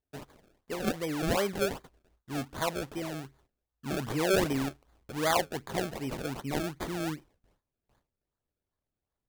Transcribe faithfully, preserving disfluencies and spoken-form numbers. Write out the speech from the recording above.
It was the largest Republican majority throughout the country since nineteen